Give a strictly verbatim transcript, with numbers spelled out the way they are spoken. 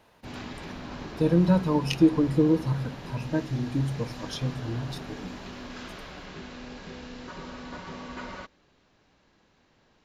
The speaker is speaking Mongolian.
Заримдаа тоглолтыг хөндлөнгөөс харахад талбайд хэрэгжүүлж болохоор шин санаа ч төрнө.